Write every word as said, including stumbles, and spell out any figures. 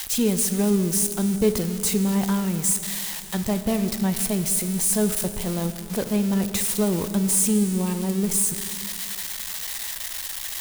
Tears rose unbidden to my eyes, and I buried my face in the sofa pillow that they might flow unseen while I listened.